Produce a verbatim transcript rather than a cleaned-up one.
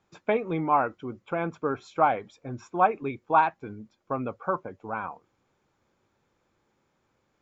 It is faintly marked with transverse stripes and slightly flattened from the perfect round.